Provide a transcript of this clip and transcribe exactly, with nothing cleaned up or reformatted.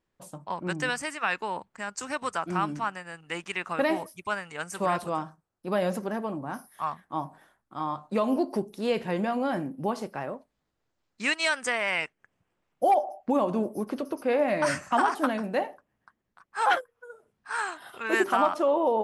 어, 몇 대면 음, 세지 말고 그냥 쭉 해보자. 다음 음. 판에는 내기를 걸고 그래? 이번에는 연습을 좋아, 해보자. 좋아. 이번에 연습을 해보는 거야. 어, 어, 어, 영국 국기의 별명은 무엇일까요? 유니언 잭. 어? 뭐야, 너 왜 이렇게 똑똑해? 다 맞추네, 근데? 왜 왜 이렇게 다 나, 맞춰?